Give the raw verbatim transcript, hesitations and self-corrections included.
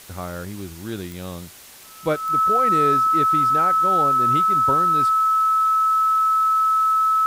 hire. He was really young. But the point is, if he's not going, then he can burn this